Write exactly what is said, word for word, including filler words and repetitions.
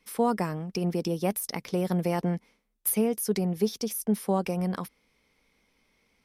Vorgang, den wir dir jetzt erklären werden, zählt zu den wichtigsten Vorgängen auf